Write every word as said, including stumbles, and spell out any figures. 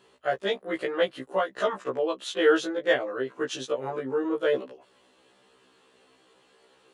I think we can make you quite comfortable upstairs in the gallery, which is the only room available.